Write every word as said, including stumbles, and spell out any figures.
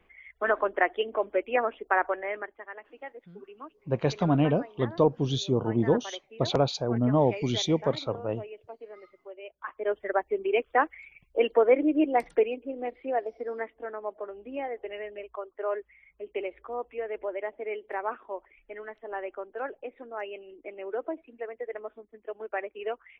bueno, contra quién competíamos y para poner en marcha Galáctica descubrimos... D'aquesta manera, l'actual posició Rubí dos passarà a ser una nova posició per servei. Hay espacios donde se puede hacer observación directa. El poder vivir la experiencia inmersiva de ser un astrónomo por un día, de tener en el control el telescopio, de poder hacer el trabajo en una sala de control, eso no hay en, en Europa y simplemente tenemos un centro muy parecido